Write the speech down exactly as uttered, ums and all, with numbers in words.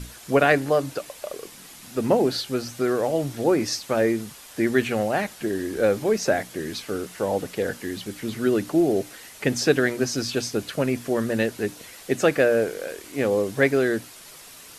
what I loved the most was they're all voiced by the original actor, uh, voice actors for, for all the characters, which was really cool, considering this is just a twenty-four minute, it, it's like a, you know, a regular